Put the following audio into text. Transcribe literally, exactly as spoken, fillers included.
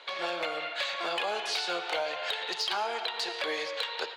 My room, my world's so bright, it's hard to breathe, but